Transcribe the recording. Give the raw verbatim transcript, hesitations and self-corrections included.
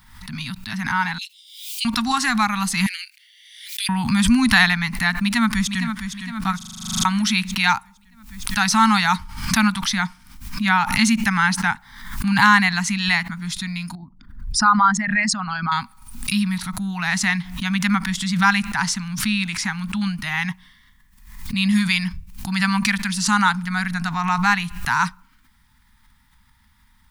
juttuja sen äänellä. Mutta vuosien varrella siihen on tullut myös muita elementtejä, että miten mä pystyn, miten mä pystyn vaikka musiikkia tai sanoja, sanotuksia ja esittämään sitä mun äänellä silleen, että mä pystyn niinku saamaan sen resonoimaan ihmiset, jotka kuulee sen, ja miten mä pystyisin välittää sen mun fiiliksen ja mun tunteen niin hyvin, kuin mitä mä oon kirjoittanut sitä sanaa, mitä mä yritän tavallaan välittää.